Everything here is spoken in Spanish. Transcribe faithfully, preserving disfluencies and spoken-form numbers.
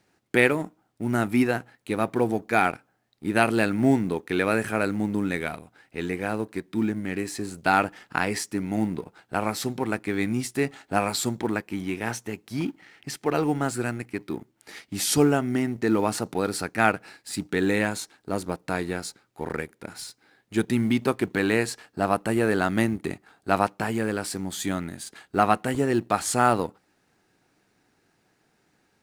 pero una vida que va a provocar y darle al mundo, que le va a dejar al mundo un legado. El legado que tú le mereces dar a este mundo. La razón por la que viniste, la razón por la que llegaste aquí, es por algo más grande que tú. Y solamente lo vas a poder sacar si peleas las batallas correctas. Yo te invito a que pelees la batalla de la mente, la batalla de las emociones, la batalla del pasado.